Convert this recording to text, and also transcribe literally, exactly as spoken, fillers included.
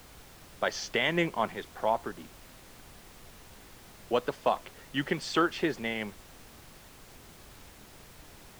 by standing on his property. What the fuck? You can search his name